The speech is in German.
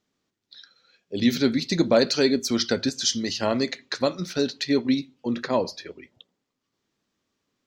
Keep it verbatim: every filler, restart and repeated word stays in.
Er lieferte wichtige Beiträge zur statistischen Mechanik, Quantenfeldtheorie und Chaostheorie.